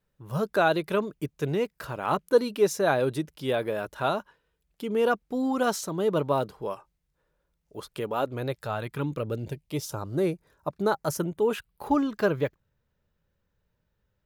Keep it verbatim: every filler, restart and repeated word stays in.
वह कार्यक्रम इतने खराब तरीके से आयोजित किया गया था कि मेरा पूरा समय बर्बाद हुआ। उसके बाद मैंने कार्यक्रम प्रबंधक के सामने अपना असंतोष खुल कर व्यक्त